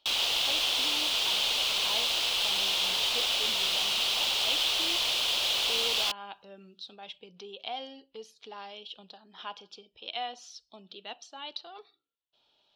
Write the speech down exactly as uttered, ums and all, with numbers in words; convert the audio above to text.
Oder ähm, zum Beispiel D L ist gleich und dann H T T P S und die Webseite.